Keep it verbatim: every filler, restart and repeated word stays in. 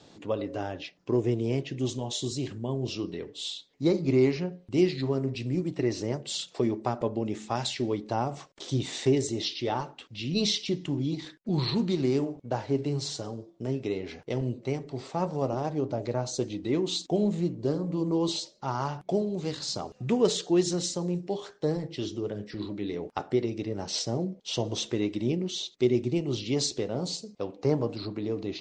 espiritualidade proveniente dos nossos irmãos judeus. E a Igreja, desde o ano de mil e trezentos, foi o Papa Bonifácio oitavo que fez este ato de instituir o jubileu da redenção na Igreja. É um tempo favorável da graça de Deus, convidando-nos à conversão. Duas coisas são importantes durante o jubileu. A peregrinação, somos peregrinos, peregrinos de esperança, é o tema do jubileu deste